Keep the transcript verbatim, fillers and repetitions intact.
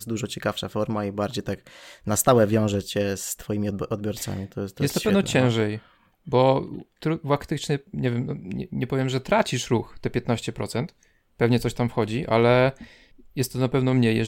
dużo ciekawsza forma i bardziej tak na stałe wiąże cię z twoimi odbiorcami. To jest, to jest, jest na pewno ciężej, bo faktycznie, nie wiem, nie, nie powiem, że tracisz ruch, te piętnaście procent, pewnie coś tam wchodzi, ale jest to na pewno mniej.